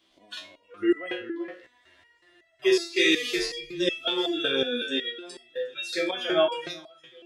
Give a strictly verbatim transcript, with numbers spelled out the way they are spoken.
le loin, le loin. Qu'est-ce que, qu'est-ce qui venait vraiment de, de, de... Parce que moi, j'avais enregistré